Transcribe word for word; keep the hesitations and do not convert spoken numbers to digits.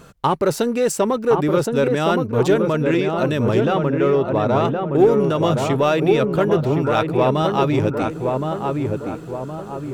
આ પ્રસંગે સમગ્ર દિવસ દરમિયાન ભજન મંડળી અને મહિલા મંડળો દ્વારા ઓમ નમઃ શિવાયની અખંડ ધૂન રાખવામાં આવી હતી.